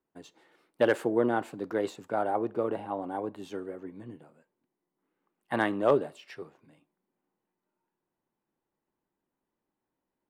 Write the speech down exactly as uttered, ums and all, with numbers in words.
that if it were not for the grace of God, I would go to hell and I would deserve every minute of it. And I know that's true of me.